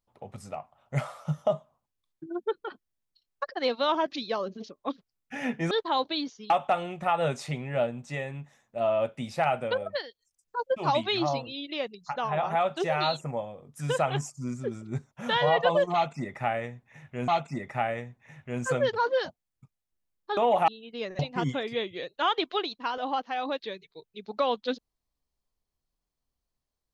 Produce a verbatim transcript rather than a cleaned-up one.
我不知道。然后他可能也不知道他自己要的是什么，你是逃避型，他当他的情人兼呃底下的，他是逃避型依恋，你知道吗？还要还要加什么諮商师，是不是？我要帮助他解开人，他解开人生。但是他是。他是依恋，令他退越远，然后你不理他的话，他又会觉得你不你不够就是